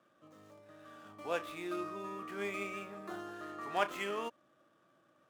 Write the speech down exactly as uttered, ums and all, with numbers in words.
What you dream, from what you